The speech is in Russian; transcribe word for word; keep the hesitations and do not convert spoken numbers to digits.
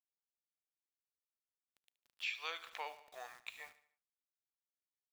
Человек-паук гонки.